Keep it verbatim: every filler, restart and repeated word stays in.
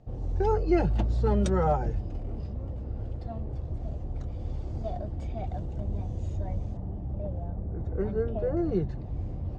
Can't you sun dry? Little tip of the next so It is indeed.